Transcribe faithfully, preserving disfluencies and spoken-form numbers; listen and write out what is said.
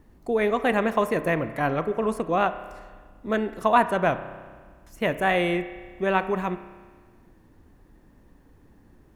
กูเองก็เคยทำให้เขาเสียใจเหมือนกันแล้วกูก็รู้สึกว่ามันเขาอาจจะแบบเสียใจเวลากูทำ